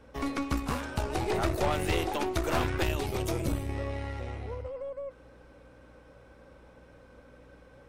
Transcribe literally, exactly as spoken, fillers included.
T'as croisé ton grand-père aujourd'hui.